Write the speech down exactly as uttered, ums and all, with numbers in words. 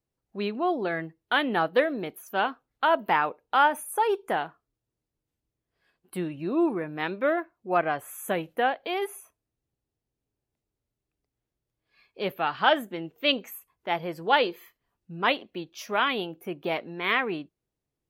We will learn another mitzvah about a saita. Do you remember what a saita is? If a husband thinks that his wife might be trying to get married